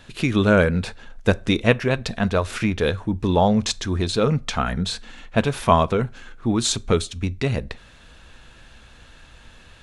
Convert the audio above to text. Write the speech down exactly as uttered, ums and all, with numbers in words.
he learned that the Edred and Elfrida who belonged to his own times had a father who was supposed to be dead.